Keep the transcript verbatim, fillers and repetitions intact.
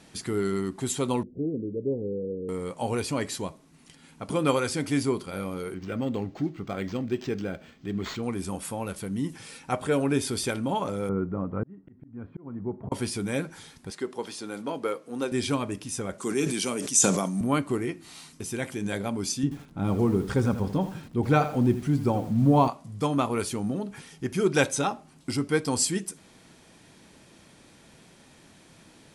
Parce que que ce soit dans le pro, on est d'abord euh, en relation avec soi. Après, on est en relation avec les autres. Alors, euh, évidemment, dans le couple, par exemple, dès qu'il y a de la- l'émotion, les enfants, la famille. Après, on l'est socialement euh, dans, dans la vie. Et puis, bien sûr, au niveau professionnel, parce que professionnellement, ben, on a des gens avec qui ça va coller, des gens avec qui ça va moins coller. Et c'est là que l'énéagramme aussi a un rôle très important. Donc là, on est plus dans moi, dans ma relation au monde. Et puis, au-delà de ça, je peux être ensuite